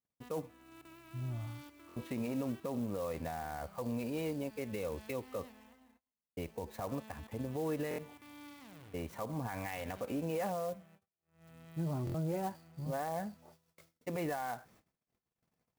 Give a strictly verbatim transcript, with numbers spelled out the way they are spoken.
tung, không suy nghĩ lung tung, rồi là không nghĩ những cái điều tiêu cực, thì cuộc sống nó cảm thấy nó vui lên, thì sống hàng ngày nó có ý nghĩa hơn. Nó còn có nghĩa. Vâng. Thế bây giờ